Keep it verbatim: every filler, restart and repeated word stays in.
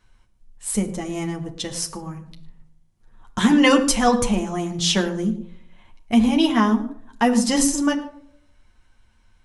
said Diana with just scorn. I'm no telltale, Anne Shirley. And anyhow, I was just as much